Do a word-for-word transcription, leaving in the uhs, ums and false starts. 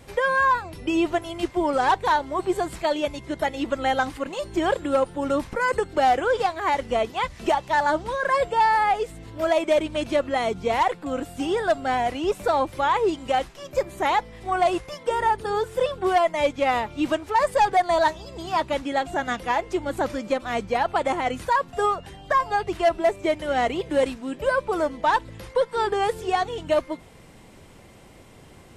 doang. Di event ini pula kamu bisa sekalian ikutan event lelang furniture dua puluh produk baru yang harganya gak kalah murah guys. Mulai dari meja belajar, kursi, lemari, sofa, hingga kitchen set mulai tiga ratus ribuan aja. Event flash sale dan lelang ini akan dilaksanakan cuma satu jam aja pada hari Sabtu, tanggal tiga belas Januari dua ribu dua puluh empat, pukul dua siang hingga pukul